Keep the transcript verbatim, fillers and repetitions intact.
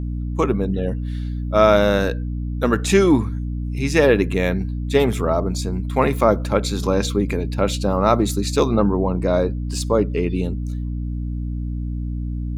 put him in there. Uh, number two, he's at it again. James Robinson, twenty-five touches last week and a touchdown. Obviously, still the number one guy despite Adian.